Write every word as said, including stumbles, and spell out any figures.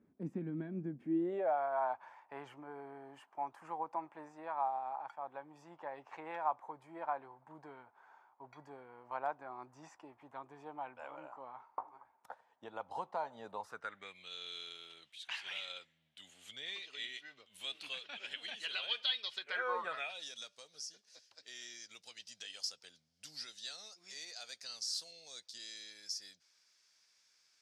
Et c'est le même depuis, euh, et je, me, je prends toujours autant de plaisir à, à faire de la musique, à écrire, à produire, à aller au bout de, au bout de, voilà, d'un disque et puis d'un deuxième album. Ben voilà. Quoi. Ouais. Il y a de la Bretagne dans cet album, euh, puisque c'est là d'où vous venez. Et votre... oui, il y a de la vrai. Bretagne dans cet album. Il y en a, il y a de la pomme aussi. Et le premier titre d'ailleurs s'appelle D'où je viens, oui. Et avec un son qui est... C'est...